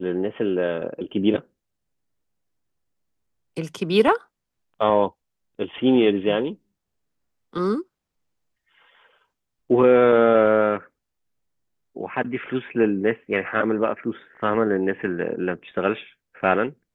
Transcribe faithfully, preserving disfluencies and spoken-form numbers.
للناس ال- الكبيرة. الكبيرة. اه السينيورز يعني. امم و وهدي فلوس للناس، يعني هعمل بقى فلوس فاهمة للناس اللي اللي ما بتشتغلش فعلا.